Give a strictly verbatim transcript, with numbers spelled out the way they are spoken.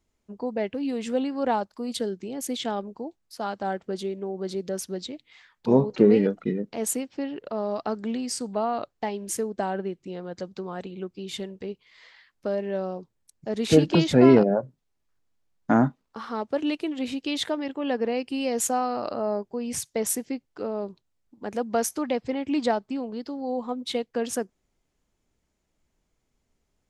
को बैठो, यूजुअली वो रात को ही चलती है, ऐसे शाम को सात आठ बजे, नौ बजे, दस बजे। तो वो ओके तुम्हें ओके। ऐसे फिर अ, अगली सुबह टाइम से उतार देती है, मतलब तुम्हारी लोकेशन पे। पर अ, फिर तो ऋषिकेश सही का, है यार। हाँ। हाँ पर लेकिन ऋषिकेश का मेरे को लग रहा है कि ऐसा अ, कोई स्पेसिफिक, मतलब बस तो डेफिनेटली जाती होंगी, तो वो हम चेक कर सकते